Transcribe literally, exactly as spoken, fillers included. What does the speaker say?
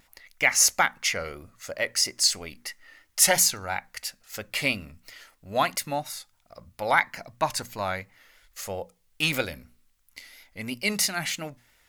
Gazpacho for Exit Suite, Tesseract for King, White Moth, Black Butterfly for Evelyn. In the international